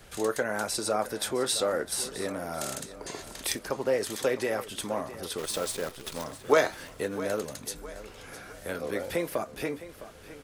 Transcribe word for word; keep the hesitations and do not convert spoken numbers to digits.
Working our asses off. The tour starts in a two couple days. We play day after tomorrow. The tour starts day after tomorrow. Where? In the Netherlands. In a big ping pong. Ping,